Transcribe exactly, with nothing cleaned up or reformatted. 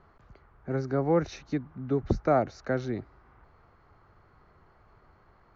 разговорчики dubstar скажи